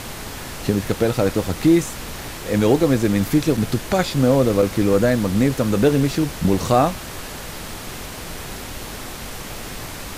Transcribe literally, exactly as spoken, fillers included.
שמתקפל לך לתוך הכיס. הם הראו גם איזה מין פיצ'ר מטופש מאוד, אבל כאילו עדיין מגניב. אתה מדבר עם מישהו מולך,